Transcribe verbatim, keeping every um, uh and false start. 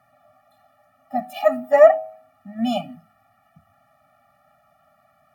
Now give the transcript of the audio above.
تتحذر من